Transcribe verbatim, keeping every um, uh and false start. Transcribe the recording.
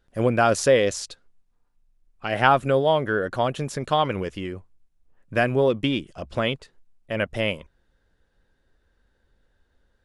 And when thou sayest, I have no longer a conscience in common with you, then will it be a plaint and a pain.